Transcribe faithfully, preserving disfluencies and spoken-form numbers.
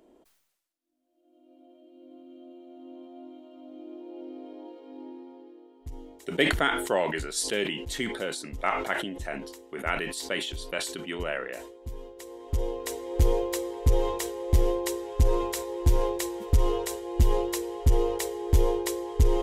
The Big Fat Frog is a sturdy two-person backpacking tent with added spacious vestibule area.